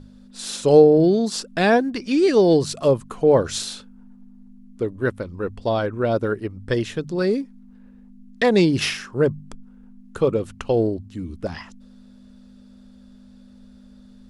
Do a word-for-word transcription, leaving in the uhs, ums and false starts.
"Soles and eels, of course," the Gryphon replied rather impatiently. "Any shrimp could have told you that."